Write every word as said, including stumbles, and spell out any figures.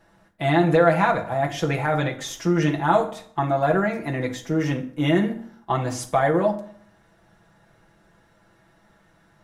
And there I have it. I actually have an extrusion out on the lettering and an extrusion in on the spiral.